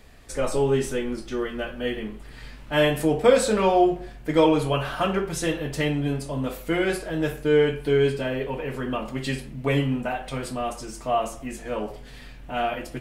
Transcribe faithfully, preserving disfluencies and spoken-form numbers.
Discuss all these things during that meeting. And for personal, the goal is one hundred percent attendance on the first and the third Thursday of every month, which is when that Toastmasters class is held. Uh, it's